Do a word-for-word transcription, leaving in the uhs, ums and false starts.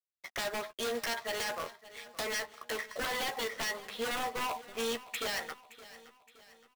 y encarcelados en las escuelas de Santiago di Piano.